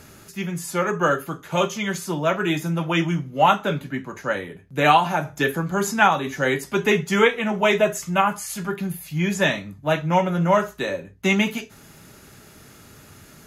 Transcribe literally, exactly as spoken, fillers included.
Steven Soderbergh for coaching your celebrities in the way we want them to be portrayed. They all have different personality traits, but they do it in a way that's not super confusing, like Norman the North did. They make it